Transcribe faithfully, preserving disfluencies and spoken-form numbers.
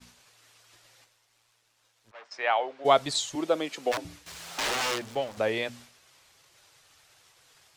Vai ser algo absurdamente bom. E, bom, daí